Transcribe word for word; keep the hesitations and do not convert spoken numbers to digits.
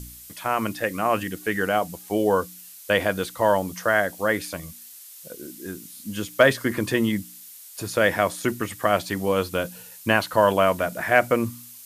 time and technology to figure it out before they had this car on the track racing. It just basically continued to say how super surprised he was that NASCAR allowed that to happen.